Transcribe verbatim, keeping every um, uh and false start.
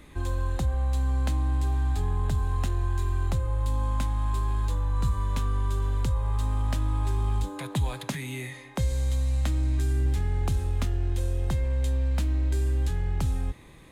Tatuat bije